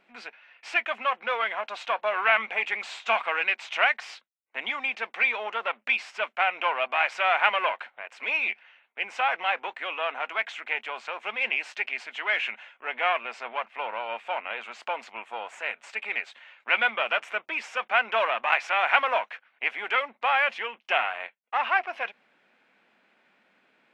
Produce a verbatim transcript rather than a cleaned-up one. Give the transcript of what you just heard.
Sick of not knowing how to stop a rampaging stalker in its tracks? Then you need to pre-order The Beasts of Pandora by Sir Hammerlock. That's me. Inside my book, you'll learn how to extricate yourself from any sticky situation, regardless of what flora or fauna is responsible for said stickiness. Remember, that's The Beasts of Pandora by Sir Hammerlock. If you don't buy it, you'll die. A hypothetical...